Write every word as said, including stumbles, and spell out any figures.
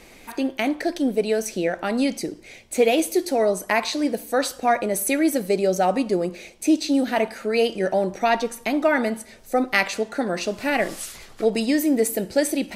crafting and cooking videos here on YouTube. Today's tutorial is actually the first part in a series of videos I'll be doing teaching you how to create your own projects and garments from actual commercial patterns. We'll be using this Simplicity